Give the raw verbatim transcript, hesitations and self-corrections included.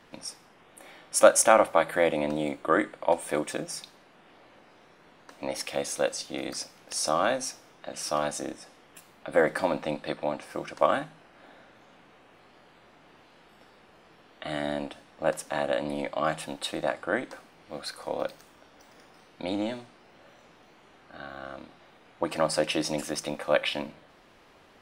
So let's start off by creating a new group of filters. In this case, let's use size, as size is a very common thing people want to filter by. And let's add a new item to that group. We'll just call it medium. Um, we can also choose an existing collection